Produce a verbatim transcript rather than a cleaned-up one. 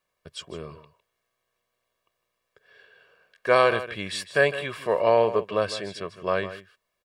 its will. God of peace, thank you for all the blessings of life